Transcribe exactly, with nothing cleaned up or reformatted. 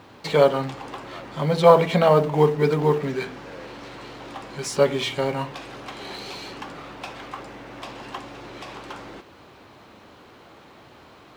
کردن همه جا حالی که نباید گرگ بده گرگ میده. استاکش کردم.